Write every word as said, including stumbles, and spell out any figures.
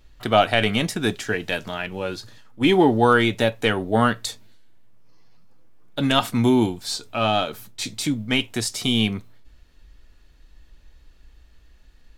about heading into the trade deadline was we were worried that there weren't enough moves uh, to, to make this team